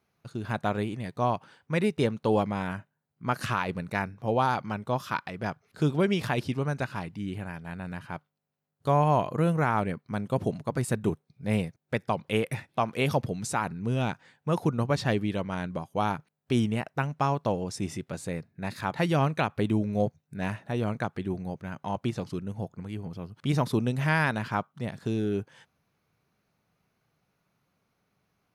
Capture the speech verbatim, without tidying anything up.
ก็คือฮาตาริเนี่ยก็ไม่ได้เตรียมตัวมามาขายเหมือนกันเพราะว่ามันก็ขายแบบคือไม่มีใครคิดว่ามันจะขายดีขนาดนั้นนะครับก็เรื่องราวเนี่ยมันก็ผมก็ไปสะดุดนี่เป็นต่อมเอต่อมเอของผมสั่นเมื่อเมื่อคุณนพชัยวีรมานบอกว่าปีนี้ตั้งเป้าโต สี่สิบเปอร์เซ็นต์ นะครับถ้าย้อนกลับไปดูงบนะถ้าย้อนกลับไปดูงบนะอ๋อปีสองพันสิบหกเมื่อกี้ผมปีสองพันสิบห้านะครับเนี่ยคือ